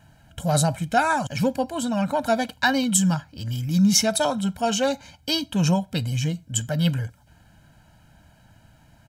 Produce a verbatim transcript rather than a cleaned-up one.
Trois ans plus tard, je vous propose une rencontre avec Alain Dumas. Il est l'initiateur du projet et toujours P D G du Panier Bleu.